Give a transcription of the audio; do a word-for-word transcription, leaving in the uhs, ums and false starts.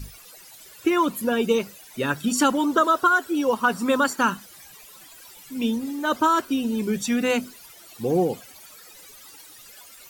手をつないで焼きシャボン玉パーティーを始めました。みんなパーティーに夢中で、もう